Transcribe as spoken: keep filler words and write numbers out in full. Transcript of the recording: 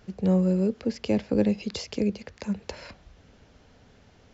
новые выпуски орфографических диктантов